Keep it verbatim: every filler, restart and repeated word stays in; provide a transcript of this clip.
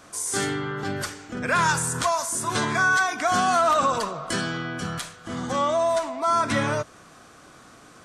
Raz posłuchaj go, on ma wiele.